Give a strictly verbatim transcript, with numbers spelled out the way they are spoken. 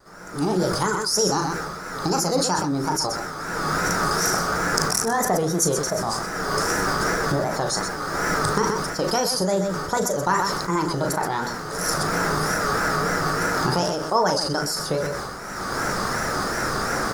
Hein, il est clair, c'est bon. Maintenant, ça will schaffen, den Panzer. No, that's better, you can see it, it's a bit more. A bit closer. Right, so it goes to the plate at the back and conducts back round. Okay, it always conducts through